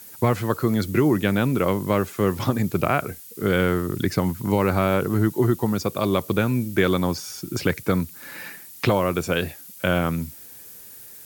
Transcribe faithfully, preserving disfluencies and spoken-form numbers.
Varför var kungens bror Gyanendra? Varför var han inte där? Eh, liksom, var det här, hur, och hur kommer det sig att alla på den delen av släkten klarade sig? Eh,